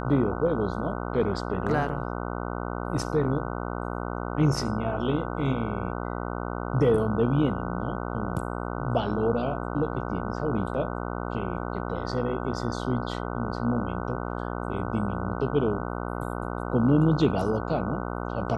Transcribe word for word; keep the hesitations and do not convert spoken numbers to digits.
videojuegos, ¿no? Pero espero, claro. espero enseñarle eh, de dónde vienen, ¿no? Como valora lo que tienes ahorita, que, que puede ser ese Switch en ese momento eh, diminuto, pero cómo hemos llegado acá, ¿no? O sea,